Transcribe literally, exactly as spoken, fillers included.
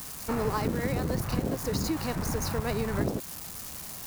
In the library on this campus, there's two campuses for my university.